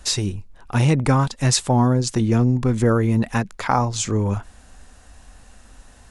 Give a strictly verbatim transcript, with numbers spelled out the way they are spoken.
See, I had got as far as the young Bavarian at Karlsruhe.